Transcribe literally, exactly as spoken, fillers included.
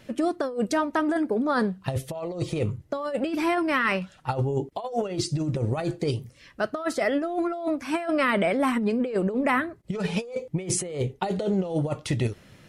Chúa từ trong tâm linh của mình. I follow him. Tôi đi theo Ngài. I will always do the right thing. Và tôi sẽ luôn luôn theo Ngài để làm những điều đúng đắn. Your head may say, I don't know what to do.